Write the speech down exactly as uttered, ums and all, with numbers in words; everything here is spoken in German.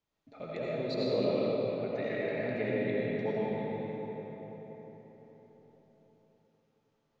Ein paar wertloser Dollar hatte er kein Geld mehr gefunden.